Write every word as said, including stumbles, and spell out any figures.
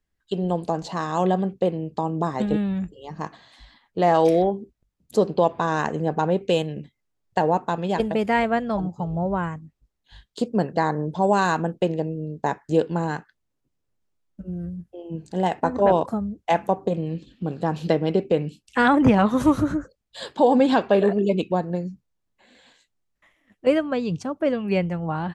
กินนมตอนเช้าแล้วมันเป็นตอนบ่ายอืกันอย่างมเงี้ยค่ะแล้วส่วนตัวปาจริงๆปาไม่เป็นแต่ว่าปาไม่อยากเป็นไปได้ว่านมของเมื่อวานคิดเหมือนกันเพราะว่ามันเป็นกันแบบเยอะมากอืมอืมนั่นแหละปาก็แบบความแอปว่าเป็นเหมือนกันแต่ไม่ได้เป็นอ้าวเดี๋ยว เพราะว่าไม่อยากไปโรงเรียนอีกวันหนึ่งเอ้ยทำไมหญิงชอบไปโรงเรียนจังวะ